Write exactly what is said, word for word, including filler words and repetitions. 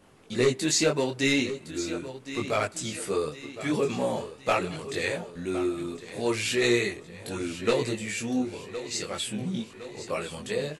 Il a été aussi abordé le préparatif purement parlementaire, le projet de l'ordre du jour qui sera soumis aux parlementaires,